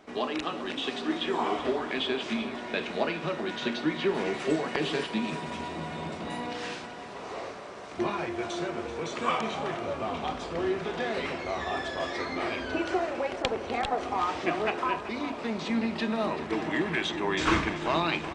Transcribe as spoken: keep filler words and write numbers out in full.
one eight hundred six three zero four S S D. That's one eight hundred six three zero four S S D. Live at seven for Stephanie Sprinkler, the hot story of the day. The hot spots at night. He's going to wait till the camera's off. The things you need to know. The weirdest stories we can find.